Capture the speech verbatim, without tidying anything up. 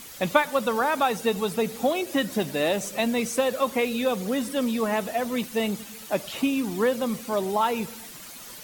In fact, what the rabbis did was they pointed to this and they said, okay, you have wisdom, you have everything, a key rhythm for life.